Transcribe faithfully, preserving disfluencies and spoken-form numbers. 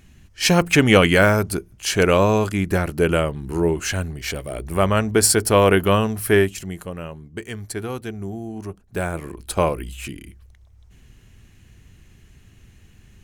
شب که می آید چراغی در دلم روشن می شود و من به ستارگان فکر می کنم، به امتداد نور در تاریکی.